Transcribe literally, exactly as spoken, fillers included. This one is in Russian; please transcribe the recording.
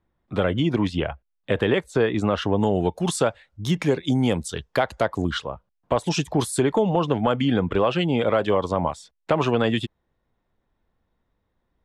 Дорогие друзья, это лекция из нашего нового курса «Гитлер и немцы. Как так вышло?». Послушать курс целиком можно в мобильном приложении «Радио Арзамас». Там же вы найдете